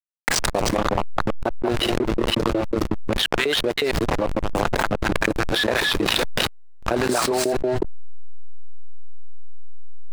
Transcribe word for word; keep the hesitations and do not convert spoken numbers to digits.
alles so